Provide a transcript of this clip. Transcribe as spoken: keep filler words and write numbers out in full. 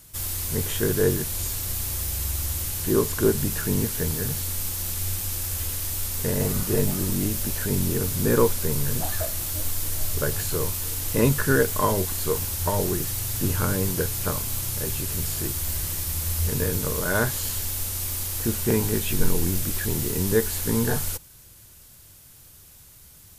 Make sure that it feels good between your fingers. And then you read between your middle fingers, like so. Anchor it also, always behind the thumb, as you can see. And then the last two fingers, you're going to weave between the index finger